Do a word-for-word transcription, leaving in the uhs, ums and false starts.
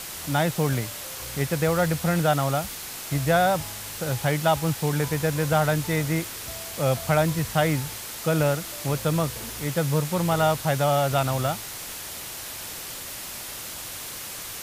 नाही सोडले याच्यात एवढा डिफरंट जाणवला की ज्या साईडला आपण सोडले त्याच्यातले झाडांचे जी फळांची साईज, कलर व चमक याच्यात भरपूर मला फायदा जाणवला।